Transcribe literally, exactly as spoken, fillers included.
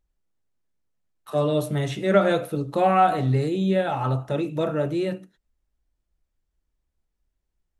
خلاص ماشي. ايه رأيك في القاعة اللي هي على الطريق بره ديت؟